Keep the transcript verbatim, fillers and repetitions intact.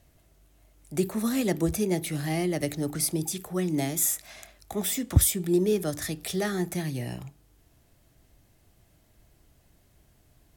Découvrez la beauté naturelle avec nos cosmétiques wellness, conçus pour sublimer votre éclat intérieur.